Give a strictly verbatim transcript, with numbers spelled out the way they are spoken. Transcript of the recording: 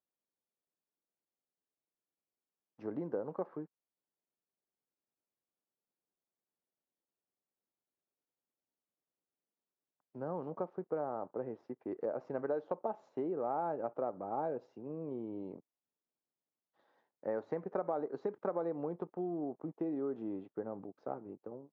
De Olinda? Eu nunca fui. Não, eu nunca fui pra, pra Recife. É, assim, na verdade, eu só passei lá a trabalho, assim, e é, eu sempre trabalhei, eu sempre trabalhei muito pro, pro interior de, de Pernambuco, sabe? Então,